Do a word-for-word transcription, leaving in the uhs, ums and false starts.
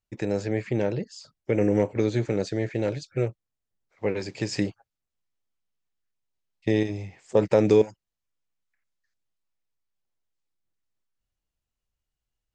en las semifinales. Bueno, no me acuerdo si fue en las semifinales, pero me parece que sí. Que faltando,